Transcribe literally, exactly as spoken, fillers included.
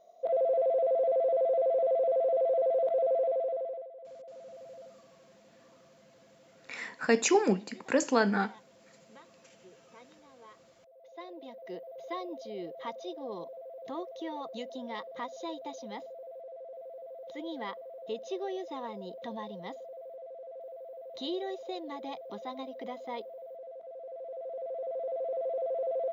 Хочу мультик про слона.